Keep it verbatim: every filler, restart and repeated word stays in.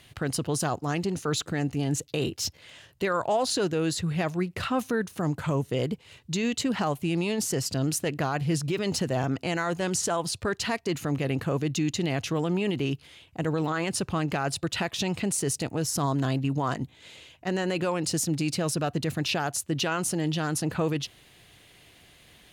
principles outlined in First Corinthians eight. There are also those who have recovered from COVID due to healthy immune systems that God has given to them and are themselves protected from getting COVID due to natural immunity and a reliance upon God's protection consistent with Psalm ninety-one. And then they go into some details about the different shots. The Johnson and Johnson COVID